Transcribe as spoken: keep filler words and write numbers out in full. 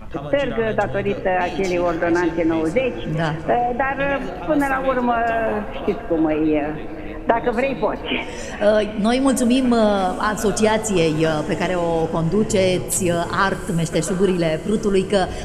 Sper că datorită acelei ordonanțe nouăzeci, da. Dar până la urmă știți cum e. Dacă vrei, poți. Noi mulțumim asociației pe care o conduceți, Art Meșteșugurile Prutului, că